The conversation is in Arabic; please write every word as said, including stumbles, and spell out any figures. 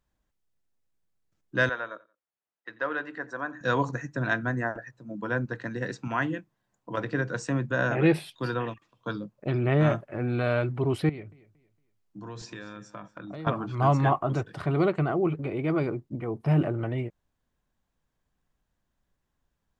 لا لا لا لا، الدولة دي كانت زمان آه، واخدة حتة من ألمانيا على حتة من بولندا، كان ليها اسم معين، وبعد كده اتقسمت بقى بقت كل عرفت. دولة مستقلة. اللي هي اه ال- البروسية. بروسيا صح، الحرب ايوه، ما الفرنسية ما ده البروسية. خلي بالك، انا اول ج- اجابه جاوبتها الالمانيه.